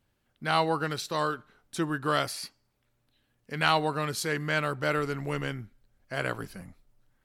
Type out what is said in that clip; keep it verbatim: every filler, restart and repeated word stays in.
Now we're going to start to regress. And now we're going to say men are better than women at everything.